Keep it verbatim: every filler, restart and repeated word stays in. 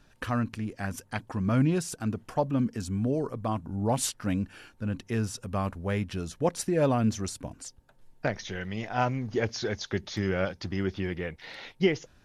currently as acrimonious, and the problem is more about rostering than it is about wages. What's the airline's response? Thanks, Jeremy. Um, yeah, it's it's good to uh, to be with you again. Yes.